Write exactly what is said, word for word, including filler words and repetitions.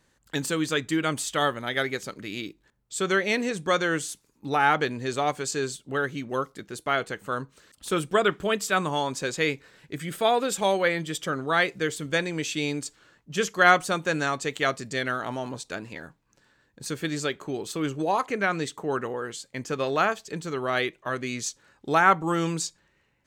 And so he's like, dude, I'm starving. I got to get something to eat. So they're in his brother's lab, and his office is where he worked at this biotech firm. So his brother points down the hall and says, hey, if you follow this hallway and just turn right, there's some vending machines. Just grab something and I'll take you out to dinner. I'm almost done here. And so Fiddy's like, cool. So he's walking down these corridors, and to the left and to the right are these lab rooms.